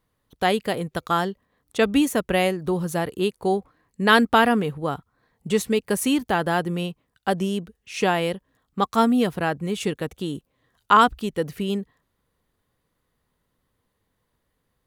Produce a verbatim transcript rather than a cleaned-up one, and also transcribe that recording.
تائی کا انتقال چبیس اپریل دو ہزار ایک کو نانپارہ میں ہوا جس میں کثیر تعداد میں ادیب، شاعر، مقامی افراد نے شرکت کی آپ کی تدفین